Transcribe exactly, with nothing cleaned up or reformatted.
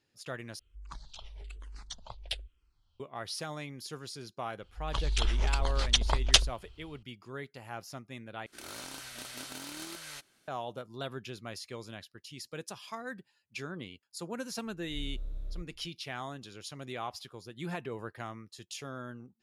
starting us are selling services by the project or the hour, and you say to yourself, it would be great to have something that I sell that leverages my skills and expertise, but it's a hard journey. So what are the, some of the some of the key challenges or some of the obstacles that you had to overcome to turn